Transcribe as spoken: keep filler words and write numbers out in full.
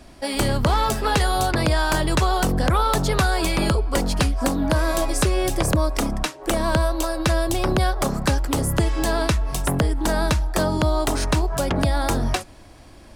Его хваленая любовь, короче моей юбочки. Луна висит и смотрит прямо на меня. Ох, как мне стыдно, стыдно головушку поднять.